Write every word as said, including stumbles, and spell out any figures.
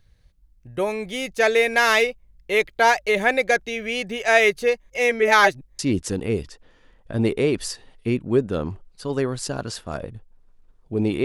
डोङ्गी चलेनाइ एक टा एहन गतिविधि अछि seats and ate, and the apes ate with them till they were satisfied. When the